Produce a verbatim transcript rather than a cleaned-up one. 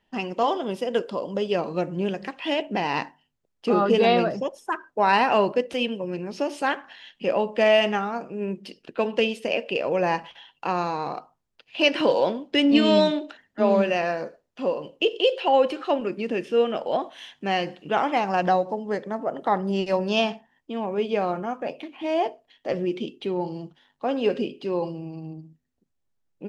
thành tốt là mình sẽ được thưởng. Bây giờ gần như là cắt hết bà, trừ Ờ khi là ghê mình vậy. xuất sắc quá, ừ cái team của mình nó xuất sắc thì ok, nó ừ, công ty sẽ kiểu là ờ, khen thưởng tuyên Ừ. dương, rồi Ừ. là thưởng ít ít thôi chứ không được như thời xưa nữa. Mà rõ ràng là đầu công việc nó vẫn còn nhiều nha, nhưng mà bây giờ nó lại cắt hết, tại vì thị trường, có nhiều thị trường